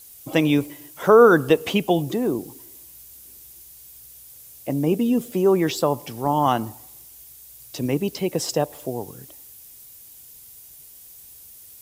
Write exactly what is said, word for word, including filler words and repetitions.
something you've heard that people do. And maybe you feel yourself drawn to maybe take a step forward.